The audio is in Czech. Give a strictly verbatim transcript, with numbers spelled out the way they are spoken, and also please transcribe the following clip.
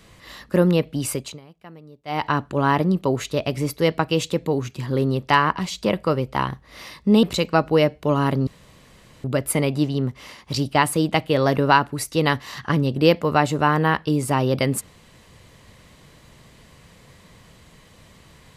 Kromě písečné, kamenité a polární pouště existuje pak ještě poušť hlinitá a štěrkovitá. Nejpřekvapuje polární. Vůbec se nedivím, říká se jí taky ledová pustina a někdy je považována i za jeden z